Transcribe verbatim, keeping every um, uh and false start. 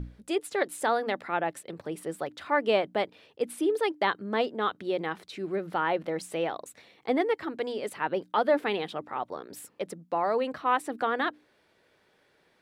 did start selling their products in places like Target, but it seems like that might not be enough to revive their sales. And then the company is having other financial problems. Its borrowing costs have gone up.